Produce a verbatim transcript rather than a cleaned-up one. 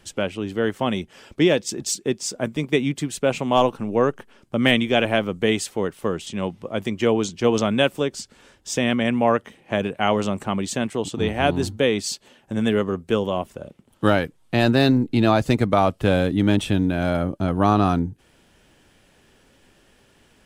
special. He's very funny. But yeah, it's it's it's. I think that YouTube special model can work, but man, you got to have a base for it first. You know, I think Joe was Joe was on Netflix. Sam and Mark had hours on Comedy Central, so they mm-hmm. had this base, and then they were able to build off that. Right, and then you know, I think about uh, you mentioned uh, uh, Ron on